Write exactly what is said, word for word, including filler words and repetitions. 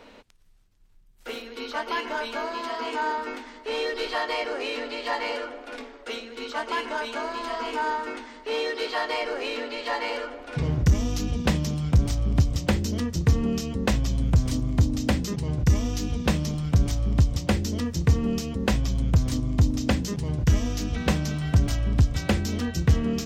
Rio de Janeiro, Rio de Janeiro, Rio de Janeiro, Rio de Janeiro, Rio de Janeiro, Rio de Janeiro, Rio de Janeiro.